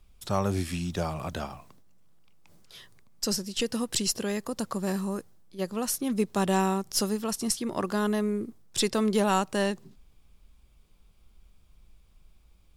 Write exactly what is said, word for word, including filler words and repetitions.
stále vyvíjí dál a dál. Co se týče toho přístroje jako takového, jak vlastně vypadá, co vy vlastně s tím orgánem přitom děláte?